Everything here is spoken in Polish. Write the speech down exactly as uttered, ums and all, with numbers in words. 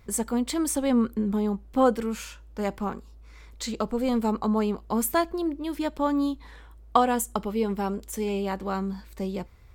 zakończymy sobie moją podróż do Japonii. Czyli opowiem Wam o moim ostatnim dniu w Japonii oraz opowiem Wam, co ja jadłam w tej Japonii.